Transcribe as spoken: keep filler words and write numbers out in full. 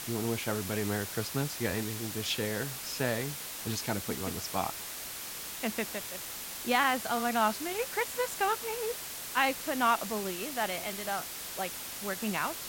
You want to wish everybody Merry Christmas? You got anything to share, say? I just kind of put you on the spot. Yes, oh my gosh, Merry Christmas, guys! I could not believe that it ended up, like, working out